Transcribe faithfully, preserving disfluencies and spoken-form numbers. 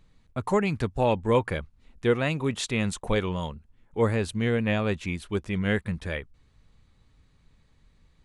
According to Paul Broca, their language stands quite alone, or has mere analogies with the American type.